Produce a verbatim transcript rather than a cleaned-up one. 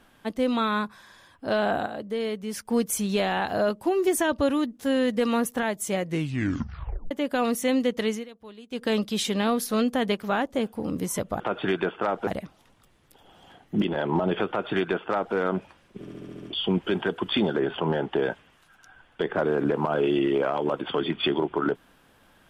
Tema de discuție. Cum vi s-a părut demonstrația de ieri? Ca un semn de trezire politică în Chișinău sunt adecvate? Cum vi se pare? Manifestațiile de stradă. Bine, manifestațiile de stradă sunt printre puținele instrumente pe care le mai au la dispoziție grupurile